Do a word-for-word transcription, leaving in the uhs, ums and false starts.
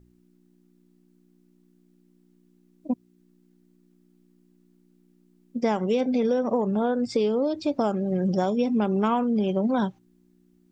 Giảng viên thì lương ổn hơn xíu chứ còn giáo viên mầm non thì đúng là